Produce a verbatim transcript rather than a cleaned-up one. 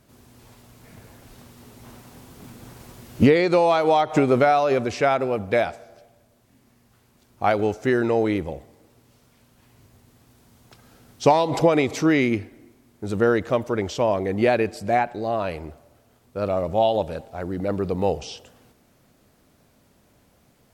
Yea, though I walk through the valley of the shadow of death, I will fear no evil. Psalm twenty-three is a very comforting song, and yet it's that line that out of all of it I remember the most.